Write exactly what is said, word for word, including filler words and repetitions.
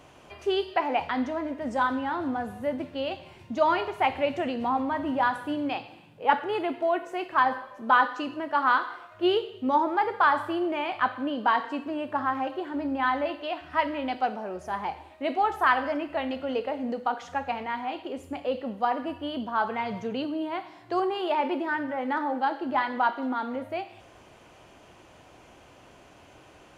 ठीक पहले अंजुमन इंतजामिया मस्जिद के जॉइंट सेक्रेटरी मोहम्मद यासीन ने अपनी रिपोर्ट से खास बातचीत में कहा कि मोहम्मद पासीन ने अपनी बातचीत में ये कहा है कि हमें न्यायालय के हर निर्णय पर भरोसा है। रिपोर्ट सार्वजनिक करने को लेकर हिंदू पक्ष का कहना है कि इसमें एक वर्ग की भावनाएं जुड़ी हुई हैं, तो उन्हें यह भी ध्यान रहना होगा कि ज्ञानवापी मामले से